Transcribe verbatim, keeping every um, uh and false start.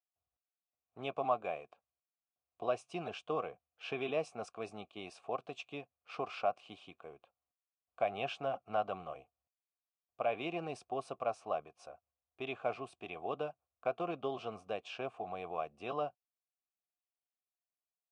Не помогает. Пластины шторы, шевелясь на сквозняке из форточки, шуршат, хихикают. Конечно, надо мной. Проверенный способ расслабиться. Перехожу с перевода, который должен сдать шефу моего отдела,